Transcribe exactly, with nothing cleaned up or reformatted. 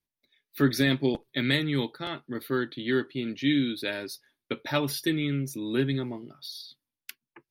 For example, Immanuel Kant referred to European Jews as "the Palestinians living among us".